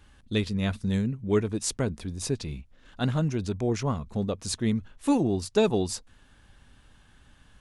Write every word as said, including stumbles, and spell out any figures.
Late in the afternoon, word of it spread through the city, and hundreds of bourgeois called up to scream, "Fools! Devils!"